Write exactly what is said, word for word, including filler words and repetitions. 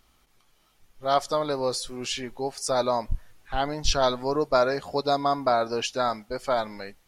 رفتم لباس فروشی، گفت سلام، همین شلوار رو برای خودمم برداشتم، بفرمایید